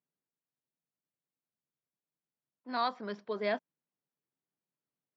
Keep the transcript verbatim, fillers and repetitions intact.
Nossa, meu esposo é a